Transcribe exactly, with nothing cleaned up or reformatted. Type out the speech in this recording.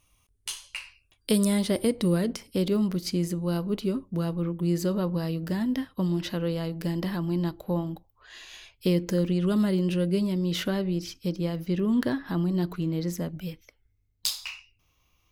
Enyanja Edward eri omu bukiizi bwa buryo bwa burigwa-izooba bwa Uganda omu nsharo ya Uganda hamwe na Congo. Eyetoreirwe amarindiro g'enyamaishwa abiri erya Virunga hamwe na Queen Elizabeth.